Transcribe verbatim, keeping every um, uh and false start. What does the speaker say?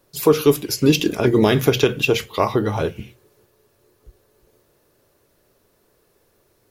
Die Kunstvorschrift ist nicht in allgemeinverständlicher Sprache gehalten.